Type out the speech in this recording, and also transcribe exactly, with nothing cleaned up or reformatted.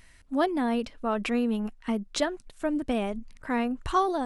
One night, while dreaming, I jumped from the bed, crying, "Paula!